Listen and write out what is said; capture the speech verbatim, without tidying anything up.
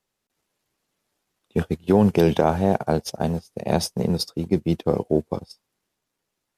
Die Region gilt daher als eines der ersten Industriegebiete Europas.